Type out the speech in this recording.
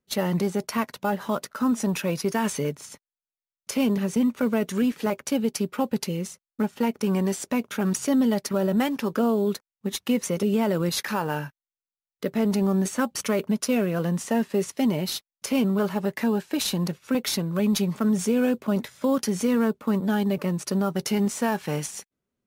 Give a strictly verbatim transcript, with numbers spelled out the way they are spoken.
and is attacked by hot concentrated acids. Tin has infrared reflectivity properties, reflecting in a spectrum similar to elemental gold, which gives it a yellowish color. Depending on the substrate material and surface finish, tin will have a coefficient of friction ranging from zero point four to zero point nine against another tin surface.